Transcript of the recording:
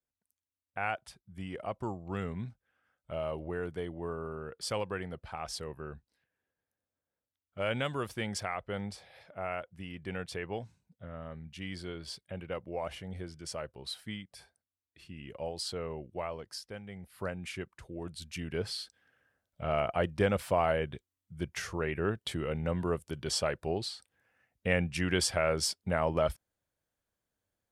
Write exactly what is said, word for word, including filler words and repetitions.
at the upper room uh, where they were celebrating the Passover, a number of things happened at the dinner table. Um, Jesus ended up washing his disciples' feet. He also, while extending friendship towards Judas, uh, identified the traitor to a number of the disciples, and Judas has now left.